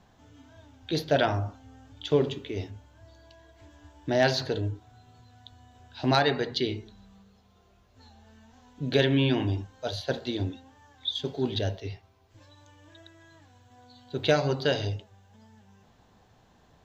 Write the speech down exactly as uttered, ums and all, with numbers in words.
किस तरह छोड़ चुके हैं। मैं अर्ज़ करूं, हमारे बच्चे गर्मियों में और सर्दियों में स्कूल जाते हैं तो क्या होता है,